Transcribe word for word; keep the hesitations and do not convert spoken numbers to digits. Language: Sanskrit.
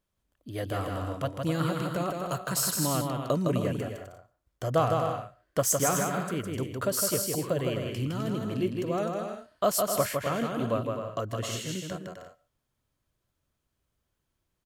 यदा मम पत्न्याः पिता अकस्मात् अम्रियत तदा तस्याः कृते दुःखस्य कुहरे दिनानि मिलित्वा अस्पष्टानि इव अदृश्यन्त।